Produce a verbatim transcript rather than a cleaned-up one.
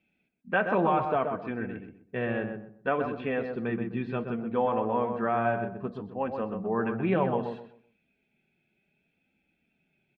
that's a lost opportunity. And that was a chance to maybe do something, go on a long drive and put some points on the board. And we almost